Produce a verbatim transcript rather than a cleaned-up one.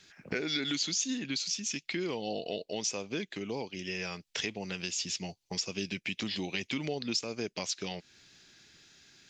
Euh, Le, le souci, le souci, c'est que on, on- on savait que l'or, il est un très bon investissement. On savait depuis toujours et tout le monde le savait parce qu'on